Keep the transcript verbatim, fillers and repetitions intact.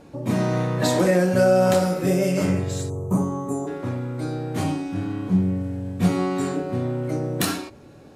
That's where love is.